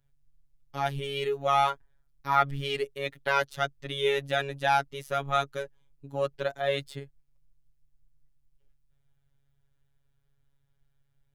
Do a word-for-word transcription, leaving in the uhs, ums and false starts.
अहीर वा आभीर एकटा क्षत्रिय जनजातिसभक गोत्र अछि।